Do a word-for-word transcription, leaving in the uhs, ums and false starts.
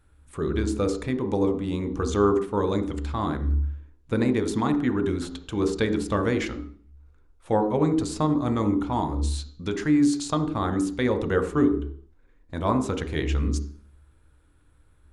Fruit is thus capable of being preserved for a length of time. The natives might be reduced to a state of starvation. For owing to some unknown cause, the trees sometimes fail to bear fruit, and on such occasions,